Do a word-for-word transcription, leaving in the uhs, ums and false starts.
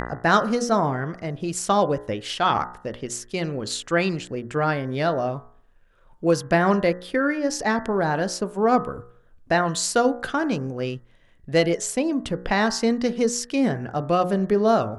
about his arm, and he saw with a shock that his skin was strangely dry and yellow, was bound a curious apparatus of rubber, bound so cunningly that it seemed to pass into his skin above and below.